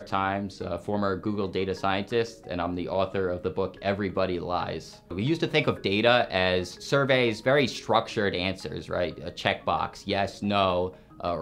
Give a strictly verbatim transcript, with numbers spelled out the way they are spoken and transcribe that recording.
Times, a former Google data scientist, and I'm the author of the book Everybody Lies. We used to think of data as surveys, very structured answers, right? A checkbox, yes, no,